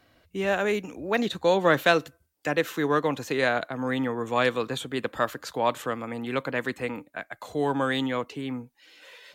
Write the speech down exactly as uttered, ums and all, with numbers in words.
Yeah, I mean, when he took over, I felt that if we were going to see a, a Mourinho revival, this would be the perfect squad for him. I mean, you look at everything, a, a core Mourinho team,